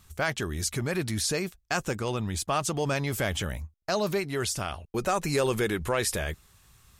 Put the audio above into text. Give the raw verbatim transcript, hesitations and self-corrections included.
Factory is committed to safe, ethical, and responsible manufacturing. Elevate your style without the elevated price tag